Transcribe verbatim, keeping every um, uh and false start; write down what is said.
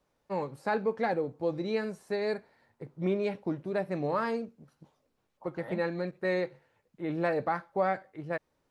No, salvo, claro, podrían ser eh, mini esculturas de Moai, Ok, porque finalmente Isla de Pascua, Isla